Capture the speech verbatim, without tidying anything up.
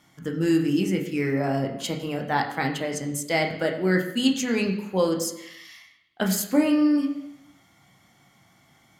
the movies if you're uh, checking out that franchise instead. But we're featuring quotes of spring